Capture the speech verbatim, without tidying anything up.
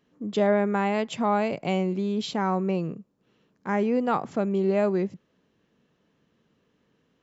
Jeremiah Choy and Lee Shao Meng are you not familiar with